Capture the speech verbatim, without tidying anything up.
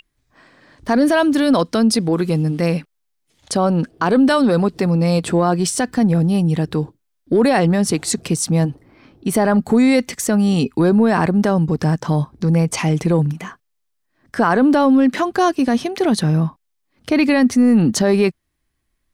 다른 사람들은 어떤지 모르겠는데 전 아름다운 외모 때문에 좋아하기 시작한 연예인이라도 오래 알면서 익숙해지면 이 사람 고유의 특성이 외모의 아름다움보다 더 눈에 잘 들어옵니다. 그 아름다움을 평가하기가 힘들어져요. 캐리 그란트는 저에게